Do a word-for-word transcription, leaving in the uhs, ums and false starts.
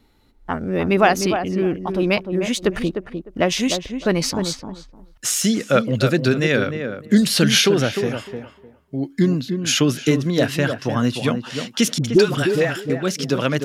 Mais, mais voilà, c'est, voilà, c'est le, entre guillemets, le juste prix, la juste, la juste connaissance. connaissance. Si euh, on devait donner euh, une seule chose à faire, ou une chose et demie à faire pour un étudiant, qu'est-ce qu'il devrait faire et où est-ce qu'il devrait mettre